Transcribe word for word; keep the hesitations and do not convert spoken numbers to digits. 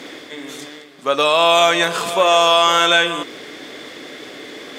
ولا يخفى عليه